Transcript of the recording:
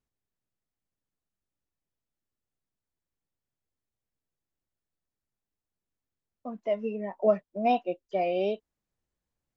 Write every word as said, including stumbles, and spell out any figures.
Ôi, tại vì là ui nghe cái cái